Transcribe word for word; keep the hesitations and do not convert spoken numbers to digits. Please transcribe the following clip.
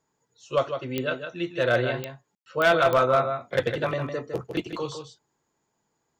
Su actividad literaria fue alabada repetidamente por críticos.